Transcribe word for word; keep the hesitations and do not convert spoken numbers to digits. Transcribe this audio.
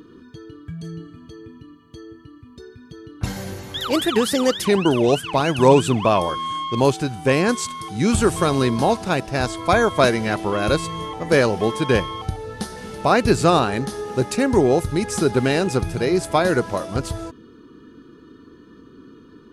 Introducing the Timberwolf by Rosenbauer, the most advanced, user-friendly multitask firefighting apparatus available today. By design, the Timberwolf meets the demands of today's fire departments